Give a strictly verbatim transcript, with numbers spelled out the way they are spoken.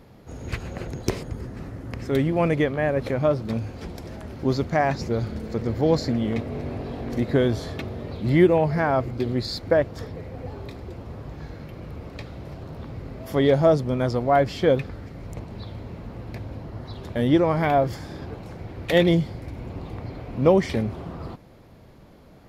So you want to get mad at your husband, who's a pastor, for divorcing you because you don't have the respect for your husband as a wife should, and you don't have any notion